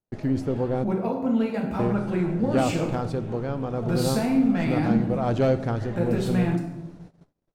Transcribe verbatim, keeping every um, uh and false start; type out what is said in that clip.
would openly and publicly worship the same man that this man